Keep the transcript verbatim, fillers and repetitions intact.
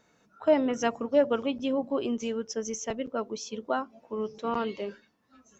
Kwemeza ku rwego rw Igihugu inzibutso zisabirwa gushyirwa ku rutonde